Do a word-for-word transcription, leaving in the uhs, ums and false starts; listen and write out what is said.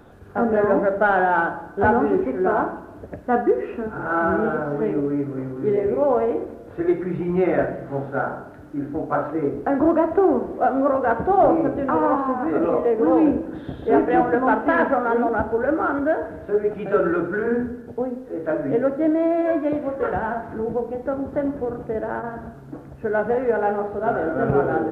Après le repas, la, la ah non, bûche, là. La bûche? Ah, oui, oui, oui, oui. Il est gros, oui. C'est les cuisinières qui font ça. Ils font passer... Un gros gâteau. Un gros gâteau, oui. C'est une ah, grosse bûche, alors, il est gros. Oui. Et après, on le partage, on en donne à tout le monde. Celui qui donne le plus, oui. C'est à lui. Et lo tiene y voterà, l'uovo che ton temporterà. Je l'avais eu à la noce d'Avel,